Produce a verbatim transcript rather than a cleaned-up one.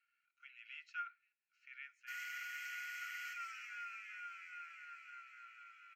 Quindi Licia, Firenze...